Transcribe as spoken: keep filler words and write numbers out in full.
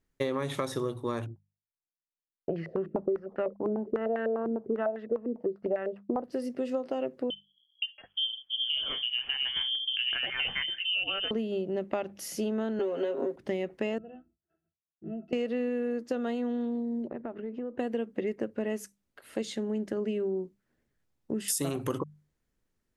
É mais fácil a colar. E os papéis do topo não era lá a tirar as gavetas, tirar as portas e depois voltar a pôr. Ali na parte de cima, no, na, o que tem a pedra, meter uh, também um. Epá, porque aquilo a pedra preta parece que fecha muito ali o, o espaço. Sim, porque